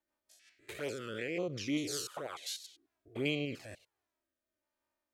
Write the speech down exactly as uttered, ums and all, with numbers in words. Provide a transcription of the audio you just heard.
Because in the name of Jesus Christ, we